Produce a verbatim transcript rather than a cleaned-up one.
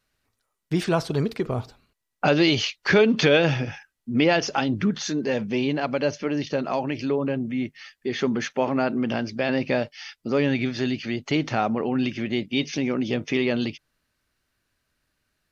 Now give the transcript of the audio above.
Wie viel hast du denn mitgebracht? Also ich könnte mehr als ein Dutzend erwähnen, aber das würde sich dann auch nicht lohnen, wie wir schon besprochen hatten mit Hans Bernecker. Man soll ja eine gewisse Liquidität haben und ohne Liquidität geht es nicht und ich empfehle ja eine Liquidität.